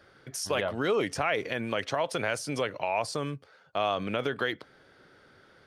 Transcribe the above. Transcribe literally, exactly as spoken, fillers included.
It's like yeah. really tight, and like Charlton Heston's like awesome. Um, another great